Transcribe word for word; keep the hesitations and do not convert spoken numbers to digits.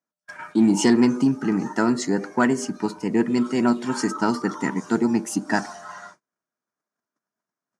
inicialmente implementado en Ciudad Juárez y posteriormente en otros estados del territorio mexicano.